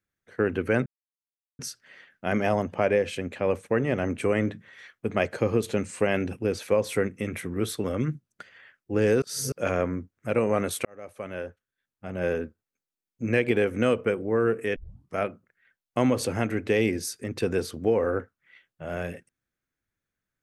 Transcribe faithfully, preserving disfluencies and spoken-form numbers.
Current events. I'm Alan Potash in California, and I'm joined with my co-host and friend Liz Felser in Jerusalem. Liz, um, I don't want to start off on a on a negative note, but we're at about almost one hundred days into this war, uh,